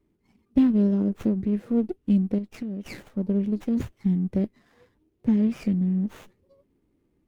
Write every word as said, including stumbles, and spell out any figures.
There will also be food in the church for the religious and the parishioners.